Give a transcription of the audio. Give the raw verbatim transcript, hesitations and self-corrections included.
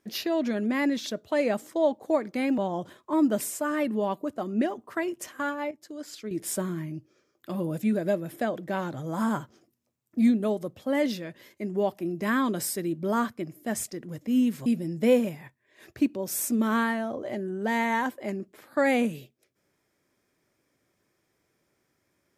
children managed to play a full court game ball on the sidewalk with a milk crate tied to a street sign. Oh, if you have ever felt God Allah, you know the pleasure in walking down a city block infested with evil. Even there, people smile and laugh and pray.